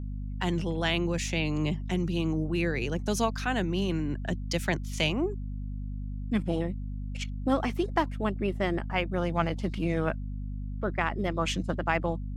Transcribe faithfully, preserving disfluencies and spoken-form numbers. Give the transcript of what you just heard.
and languishing and being weary. Like those all kind of mean a different thing. Mm-hmm. Well, I think that's one reason I really wanted to do Forgotten Emotions of the Bible,